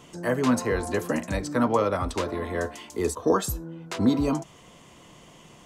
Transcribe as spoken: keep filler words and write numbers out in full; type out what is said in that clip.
Everyone's hair is different, and it's gonna boil down to whether your hair is coarse, medium,